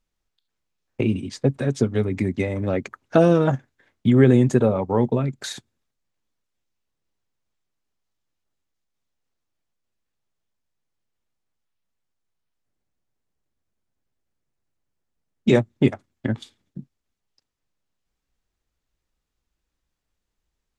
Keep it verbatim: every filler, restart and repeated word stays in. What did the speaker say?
Hades. That that's a really good game. Like, uh, you really into the roguelikes? Yeah, yeah, yeah.